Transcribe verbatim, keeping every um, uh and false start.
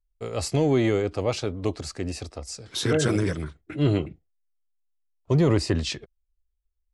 Основа ее – это ваша докторская диссертация. Совершенно верно. Угу. Владимир Васильевич,